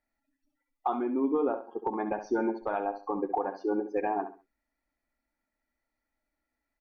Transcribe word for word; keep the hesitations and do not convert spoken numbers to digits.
A menudo las recomendaciones para las condecoraciones eran